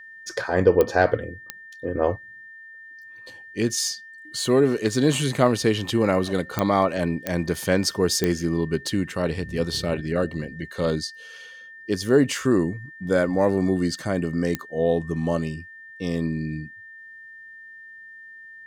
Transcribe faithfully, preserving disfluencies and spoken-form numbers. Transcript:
it's kind of what's happening, you know? It's sort of, it's an interesting conversation too. And I was going to come out and, and defend Scorsese a little bit too, try to hit the other side of the argument, because it's very true that Marvel movies kind of make all the money in